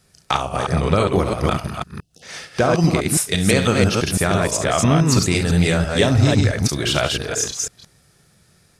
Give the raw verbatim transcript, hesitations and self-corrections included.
Arbeiten oder Urlaub machen. Darum geht's in mehreren Spezialausgaben, zu denen mir Jan Hegenberg zugeschaltet ist.